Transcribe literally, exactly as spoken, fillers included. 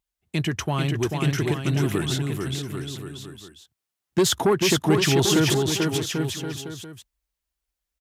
intertwined, intertwined with intricate with maneuvers. maneuvers. maneuvers. This courtship, this courtship ritual serves, serves, serves, serves, serves, serves